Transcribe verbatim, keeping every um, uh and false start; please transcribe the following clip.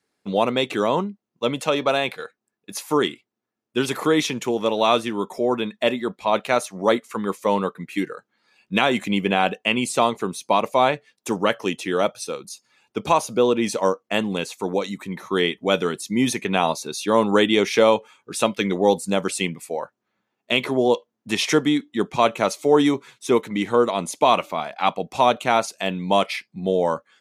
Want to make your own? Let me tell you about Anchor. It's free. There's a creation tool that allows you to record and edit your podcast right from your phone or computer. Now you can even add any song from Spotify directly to your episodes. The possibilities are endless for what you can create, whether it's music analysis, your own radio show, or something the world's never seen before. Anchor will distribute your podcast for you so it can be heard on Spotify, Apple Podcasts, and much more.